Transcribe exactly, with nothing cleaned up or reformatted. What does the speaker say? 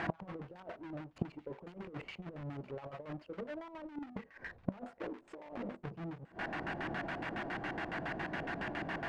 ma poi già in anticipo, come io uscivo e mi urlava contro, dove vai? Ma scherzone,